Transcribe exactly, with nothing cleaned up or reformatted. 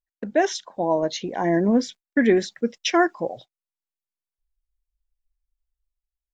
The best quality iron was produced with charcoal.